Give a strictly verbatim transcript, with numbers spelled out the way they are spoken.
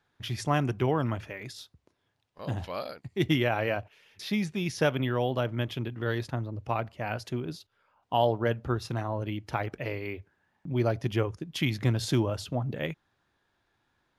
She slammed the door in my face. Oh, fun. yeah, yeah. She's the seven-year-old, I've mentioned it various times on the podcast, who is all red personality, type A. We like to joke that she's going to sue us one day.